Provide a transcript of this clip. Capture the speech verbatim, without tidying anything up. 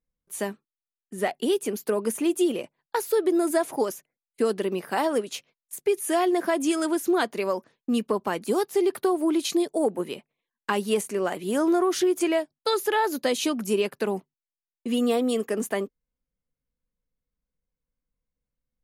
За этим строго следили, особенно завхоз. Федор Михайлович специально ходил и высматривал, не попадется ли кто в уличной обуви. А если ловил нарушителя, то сразу тащил к директору. Вениамин Константинович